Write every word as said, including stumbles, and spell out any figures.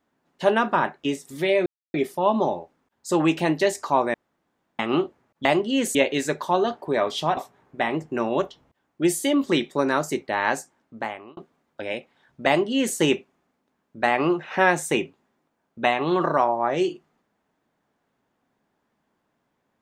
Thanabat is very, very formal, so we can just call them bank. Bank is here is a colloquial short of banknote. We simply pronounce it as bank. Okay, bank ยี่สิบ bank ห้าสิบ bank ร้อย